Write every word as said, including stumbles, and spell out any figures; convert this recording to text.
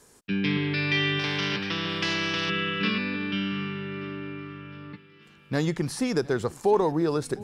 Now you can see that there's a photorealistic